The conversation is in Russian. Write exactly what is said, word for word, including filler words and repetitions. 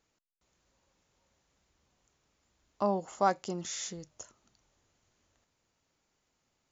oh fucking shit